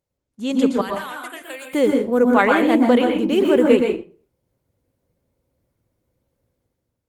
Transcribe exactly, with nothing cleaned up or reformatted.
இன்று பல ஆண்டுகள் கழித்து ஒரு பழைய நண்பரின் திடீர் வருகை.